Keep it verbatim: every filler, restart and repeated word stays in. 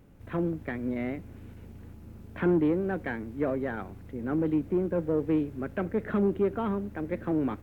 thông càng nhẹ, thanh điển nó càng dồi dào thì nó mới đi tiến tới vô vi. Mà trong cái không kia có không? Trong cái không mà